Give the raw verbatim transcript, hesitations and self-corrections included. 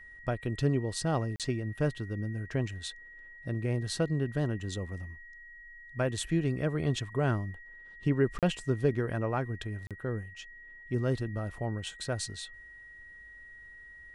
By continual sallies he infested them in their trenches, and gained sudden advantages over them. By disputing every inch of ground, he repressed the vigor and alacrity of their courage, elated by former successes.